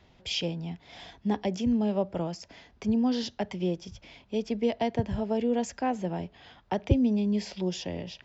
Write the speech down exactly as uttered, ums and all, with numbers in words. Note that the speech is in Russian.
общения. На один мой вопрос ты не можешь ответить. Я тебе этот говорю, рассказывай, а ты меня не слушаешь.